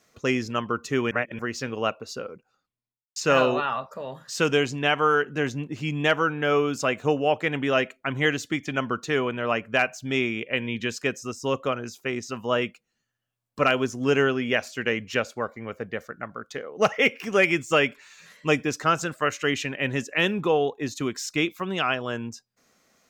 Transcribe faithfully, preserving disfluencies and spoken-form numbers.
plays number two in every single episode. So, oh, wow, cool. So there's never, there's, he never knows, like, he'll walk in and be like, I'm here to speak to number two. And they're like, that's me. And he just gets this look on his face of like, but I was literally yesterday just working with a different number two. Like, like it's like, like this constant frustration. And his end goal is to escape from the island